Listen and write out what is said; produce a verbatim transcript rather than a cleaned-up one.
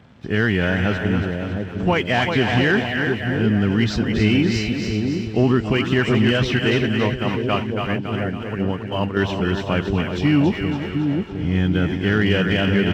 area has been quite active here in the recent days. Older quake here from yesterday. The North Kamchatka one hundred twenty-one kilometers, flares five point two. And uh, the area down here,